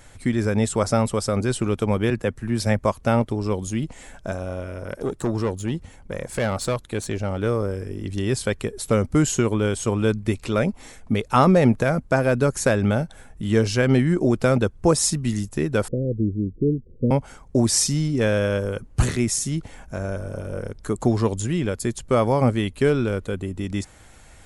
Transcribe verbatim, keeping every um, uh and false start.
Les années soixante soixante-dix où l'automobile était plus importante aujourd'hui euh, qu'aujourd'hui, bien, fait en sorte que ces gens-là, euh, ils vieillissent. Fait que c'est un peu sur le, sur le déclin. Mais en même temps, paradoxalement, il n'y a jamais eu autant de possibilités de faire des véhicules qui sont aussi euh, précis euh, qu'aujourd'hui. Là. Tu sais, tu peux avoir un véhicule, tu as des... des, des